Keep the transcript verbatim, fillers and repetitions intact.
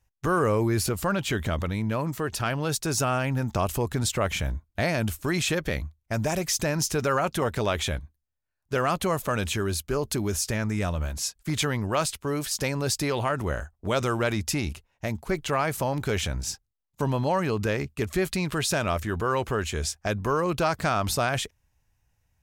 Burrow is a furniture company known for timeless design and thoughtful construction, and free shipping, and that extends to their outdoor collection. Their outdoor furniture is built to withstand the elements, featuring rust-proof stainless steel hardware, weather-ready teak, and quick-dry foam cushions. For Memorial Day, get fifteen percent off your Burrow purchase at burrow dot com slash